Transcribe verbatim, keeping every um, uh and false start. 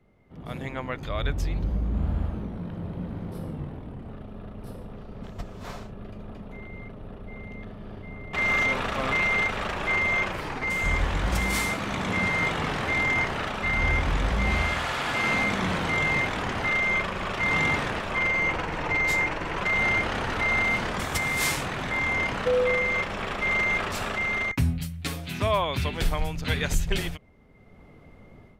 Anhänger mal gerade ziehen. So, somit haben wir unsere erste Lieferung.